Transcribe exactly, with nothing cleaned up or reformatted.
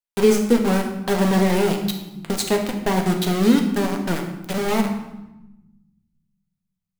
It is the work of another age, constructed by the G E O O.